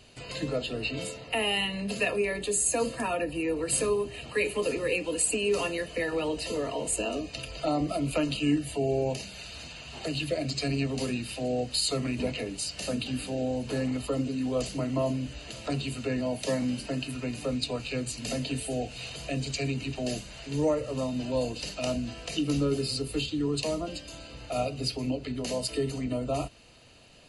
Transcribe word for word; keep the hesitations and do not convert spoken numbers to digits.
Congratulations. And that we are just so proud of you. We're so grateful that we were able to see you on your farewell tour also. Um, and thank you for thank you for entertaining everybody for so many decades. Thank you for being the friend that you were for my mum. Thank you for being our friend. Thank you for being friends to our kids. And thank you for entertaining people right around the world. Um, even though this is officially your retirement, uh, this will not be your last gig. We know that.